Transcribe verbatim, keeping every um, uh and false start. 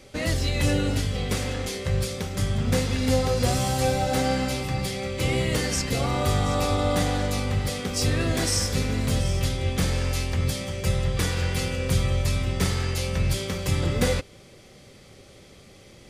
With you, maybe your love is gone to sleep.